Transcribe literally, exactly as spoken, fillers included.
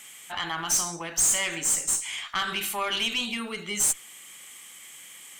and Amazon Web Services. And before leaving you with this